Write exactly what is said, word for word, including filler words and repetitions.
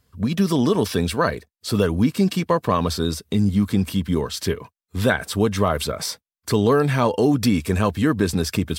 We do the little things right so that we can keep our promises and you can keep yours too. That's what drives us. To learn how O D can help your business keep its